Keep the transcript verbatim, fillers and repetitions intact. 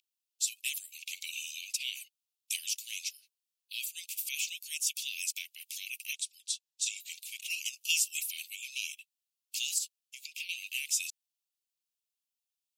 so everyone can go home on time. There's Grainger, offering professional-grade supplies backed by product experts, so you can quickly and easily find what you need. Plus, you can count on access.